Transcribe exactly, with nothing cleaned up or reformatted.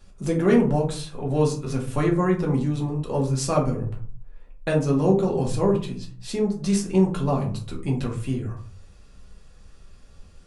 The green box was the favorite amusement of the suburb, and the local authorities seemed disinclined to interfere.